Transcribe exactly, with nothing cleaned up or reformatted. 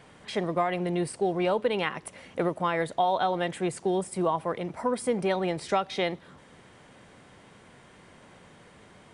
Regarding the new School Reopening Act. It requires all elementary schools to offer in-person daily instruction